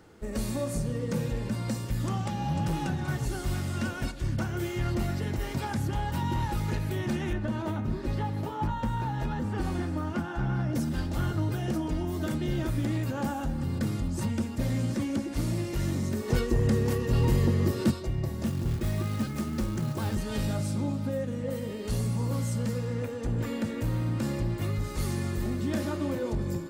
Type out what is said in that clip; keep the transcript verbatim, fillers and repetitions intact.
Você, oh, mas só a minha noite tem canção preferida. Já foi, mas não é mais a número um da minha vida. Se tem que dizer, mas eu já superei você. Um dia já doeu,